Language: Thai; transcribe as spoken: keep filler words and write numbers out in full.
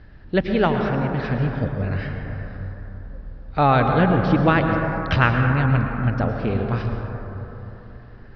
และพี่ลองครั้งนี้เป็นครั้งที่หกแล้วนะเออแล้วหนูคิดว่าอีกครั้งเนี่ยมันมันจะโอเคหรือเปล่า